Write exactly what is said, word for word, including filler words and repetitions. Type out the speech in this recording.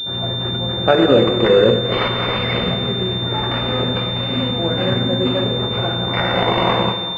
How do you like Florida?